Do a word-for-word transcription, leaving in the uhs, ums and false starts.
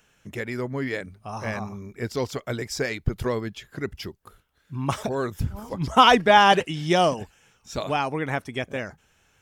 Querido, muy bien. Uh-huh. And it's also Alexei Petrovich Khripchuk. My, my bad, yo. So, wow, we're going to have to get there.